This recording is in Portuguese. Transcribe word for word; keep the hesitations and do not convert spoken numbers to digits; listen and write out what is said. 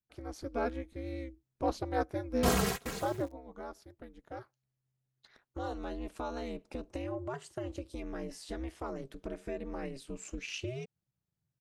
aqui na cidade que possa me atender. Tu sabe algum lugar assim pra indicar? Mano, mas me fala aí, porque eu tenho bastante aqui, mas já me fala aí, tu prefere mais o sushi